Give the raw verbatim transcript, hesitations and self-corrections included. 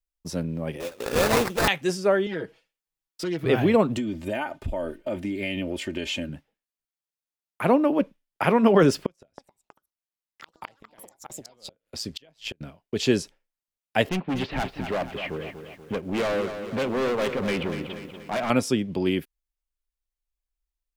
and like N A's back. This is our year. So if, right. if we don't do that part of the annual tradition, I don't know what I don't know where this puts us. I think I have a, a suggestion though, which is I think we just have to drop the charade that we are that we're like a major region. I honestly believe